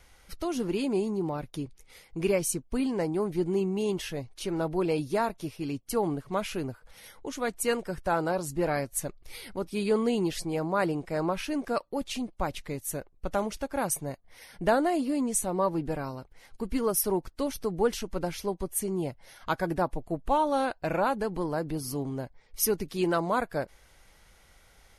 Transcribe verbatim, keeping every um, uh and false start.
В то же время и не марки. Грязь и пыль на нем видны меньше, чем на более ярких или темных машинах. Уж в оттенках-то она разбирается. Вот ее нынешняя маленькая машинка очень пачкается, потому что красная. Да она ее и не сама выбирала. Купила с рук то, что больше подошло по цене, а когда покупала, рада была безумно. Все-таки иномарка